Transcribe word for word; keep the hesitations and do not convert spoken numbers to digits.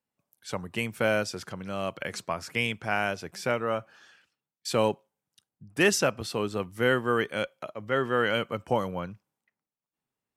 Summer Game Fest is coming up, Xbox Game Pass, et cetera. So this episode is a very, very, uh, a very, very important one